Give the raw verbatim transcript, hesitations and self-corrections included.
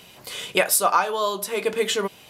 Yeah, so I will take a picture